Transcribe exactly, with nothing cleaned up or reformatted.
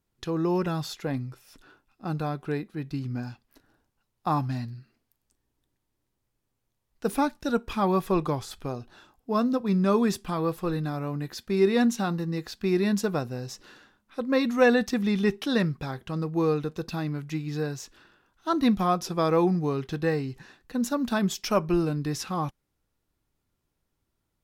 O Lord, our strength and our great Redeemer. Amen. The fact that a powerful gospel, one that we know is powerful in our own experience and in the experience of others, had made relatively little impact on the world at the time of Jesus, and in parts of our own world today, can sometimes trouble and dishearten.